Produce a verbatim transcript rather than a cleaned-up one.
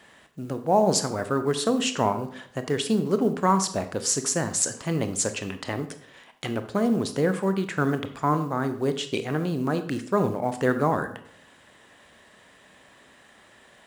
The walls, however, were so strong that there seemed little prospect of success attending such an attempt, and a plan was therefore determined upon by which the enemy might be thrown off their guard.